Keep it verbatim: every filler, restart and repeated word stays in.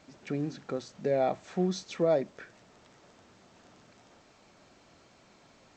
twins because they are full stripe.